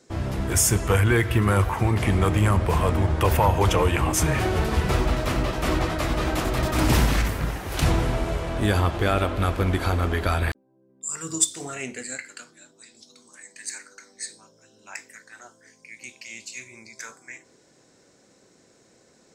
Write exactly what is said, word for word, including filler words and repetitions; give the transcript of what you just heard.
इससे पहले कि मैं खून की नदियां बहा दूं, दफा हो जाओ यहां से। यहाँ प्यार अपनापन दिखाना बेकार है। हेलो दोस्तों, तुम्हारा इंतजार खत्म यार, भाई लोगों तुम्हारा इंतजार खत्म। इसी बात पर लाइक कर देना, क्योंकि केजीएफ हिंदी तक में